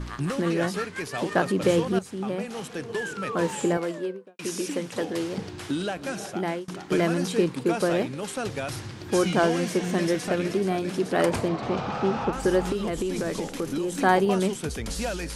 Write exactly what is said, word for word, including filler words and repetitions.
मिल रहा है, काफ़ी बैगी सी है और इसके अलावा ये भी काफ़ी डिसेंट लग रही है। लाइट लेमन शेड के ऊपर है, four thousand six hundred seventy nine की प्राइस रेंज में। खूबसूरत सी हैवी एम्ब्रॉयडर्ड कुर्ती है, सारी हमें